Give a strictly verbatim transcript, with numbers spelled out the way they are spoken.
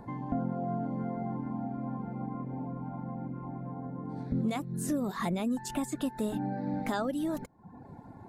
ナッツを鼻に近づけて香りを